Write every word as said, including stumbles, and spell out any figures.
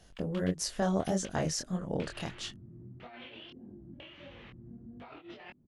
The words fell as ice on Old Ketch.